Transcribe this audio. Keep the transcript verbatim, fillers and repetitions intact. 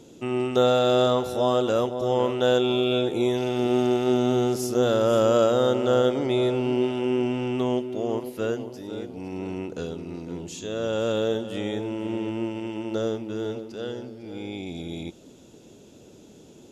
إنا خلقنا الإنسان من نطفة أمشاج نبتليه